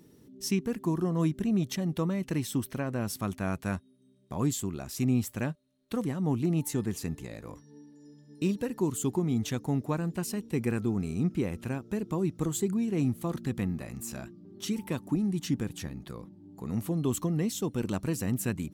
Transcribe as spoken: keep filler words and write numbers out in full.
Si percorrono i primi cento metri su strada asfaltata, poi sulla sinistra troviamo l'inizio del sentiero. Il percorso comincia con quarantasette gradoni in pietra per poi proseguire in forte pendenza, circa quindici per cento, con un fondo sconnesso per la presenza di